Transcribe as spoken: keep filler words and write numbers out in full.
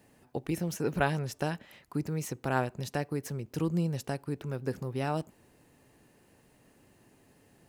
Опитвам се да правя неща, които ми се правят. Неща, които са ми трудни, неща, които ме вдъхновяват.